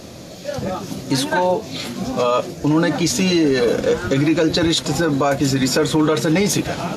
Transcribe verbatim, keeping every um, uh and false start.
इसको उन्होंने किसी एग्रीकल्चरिस्ट से, बाकी रिसर्च होल्डर से नहीं सीखा।